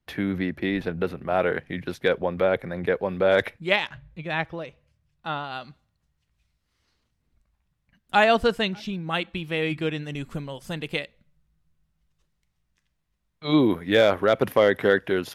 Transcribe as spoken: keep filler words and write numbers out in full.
two V Ps and it doesn't matter. You just get one back and then get one back. Yeah, exactly. Um, I also think she might be very good in the new Criminal Syndicate. Ooh, yeah, rapid fire characters